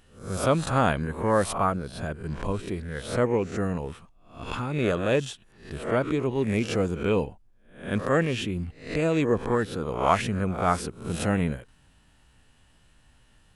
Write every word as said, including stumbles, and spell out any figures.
For some time, the correspondents had been posting in their several journals upon the alleged disreputable nature of the bill, and furnishing daily reports of the Washington gossip concerning it.